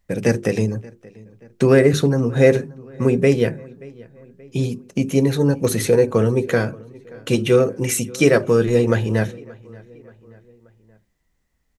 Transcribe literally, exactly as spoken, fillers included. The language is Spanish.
perderte, Elena. Tú eres una mujer muy bella y, y tienes una posición económica que yo ni siquiera podría imaginar.